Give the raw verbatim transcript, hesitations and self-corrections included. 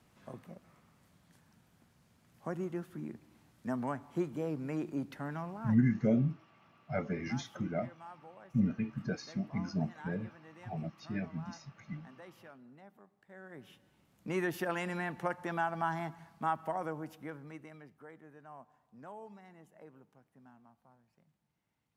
Okay. What did he do for you? Number one, he gave me eternal life. Newton avait jusque-là une réputation exemplaire en matière de discipline. And they shall never perish. Neither shall any man pluck them out of my hand. My Father which giveth me them is greater than all. No man is able to pluck them out of my Father's hand.